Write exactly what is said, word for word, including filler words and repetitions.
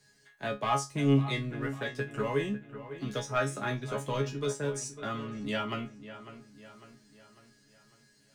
Äh, Basking in Reflected Glory. Und das heißt eigentlich auf Deutsch übersetzt, ähm, ja, man